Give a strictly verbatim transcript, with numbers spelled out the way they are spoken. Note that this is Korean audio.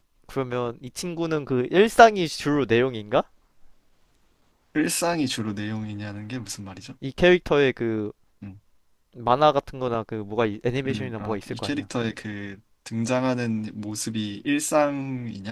그러면 이 친구는 그 일상이 주로 내용인가? 일상이 주로 내용이냐는 게 무슨 말이죠? 이 캐릭터의 그 음, 만화 같은 거나 그 뭐가, 이- 음, 애니메이션이나 뭐가 아, 있을 이 거 아니야. 캐릭터의 그 등장하는 모습이 일상이냐?